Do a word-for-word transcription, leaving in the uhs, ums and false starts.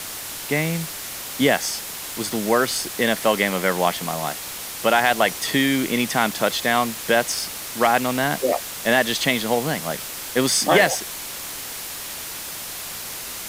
game, yes, was the worst N F L game I've ever watched in my life. But I had like two anytime touchdown bets riding on that, yeah. and that just changed the whole thing. Like it was, right. yes.